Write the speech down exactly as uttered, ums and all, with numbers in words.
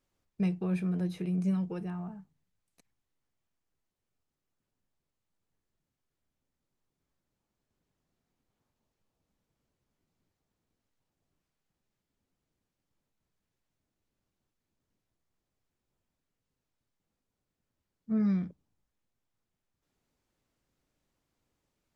美国什么的去邻近的国家玩。嗯